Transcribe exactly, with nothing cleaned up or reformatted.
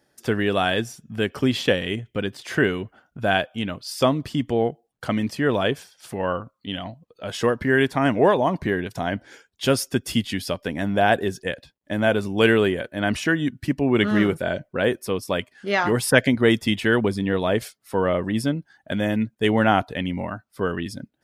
to realize the cliche, but it's true that, you know, some people come into your life for, you know, a short period of time or a long period of time just to teach you something. And that is it. And that is literally it. And I'm sure you people would agree mm. with that, right? So it's like yeah. your second grade teacher was in your life for a reason, and then they were not anymore for a reason.